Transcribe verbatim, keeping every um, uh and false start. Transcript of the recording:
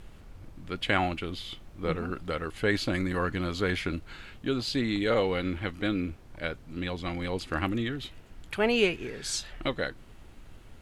the challenges that mm-hmm. are that are facing the organization. You're the C E O and have been at Meals on Wheels for how many years? twenty-eight years. Okay.